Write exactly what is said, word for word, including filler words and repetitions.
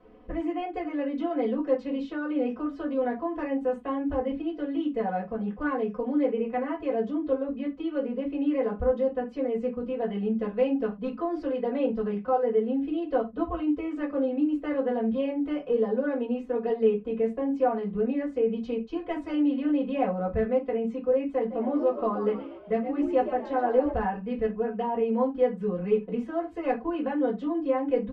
Il Presidente della Regione Luca Ceriscioli nel corso di una conferenza stampa ha definito l'iter con il quale il Comune di Recanati ha raggiunto l'obiettivo di definire la progettazione esecutiva dell'intervento di consolidamento del Colle dell'Infinito dopo l'intesa con il Ministero dell'Ambiente e l'allora Ministro Galletti che stanziò nel duemilasedici circa sei milioni di euro per mettere in sicurezza il famoso colle da cui si affacciava Leopardi per guardare i Monti Azzurri, risorse a cui vanno aggiunti anche